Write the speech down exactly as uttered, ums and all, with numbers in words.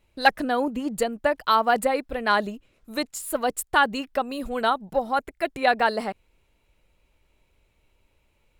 ਲਖਨਊ ਦੀ ਜਨਤਕ ਆਵਾਜਾਈ ਪ੍ਰਣਾਲੀ ਵਿੱਚ ਸਵੱਛਤਾ ਦੀ ਕਮੀ ਹੋਣਾ ਬਹੁਤ ਘਟੀਆ ਗੱਲ ਹੈ।